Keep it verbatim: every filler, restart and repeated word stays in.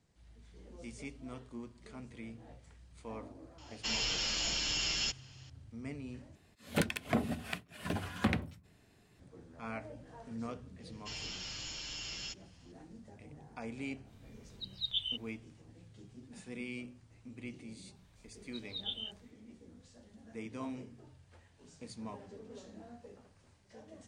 This is not good country for smokers. Many are not smoking. I live with three British students. They don't smoke.